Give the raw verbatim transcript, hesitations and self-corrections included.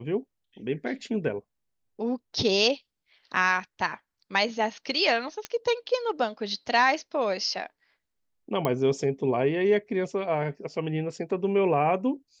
viu? Bem pertinho dela. O quê? Ah, tá. Mas as crianças que têm que ir no banco de trás, poxa. Não, mas eu sento lá e aí a criança, a, a sua menina senta do meu lado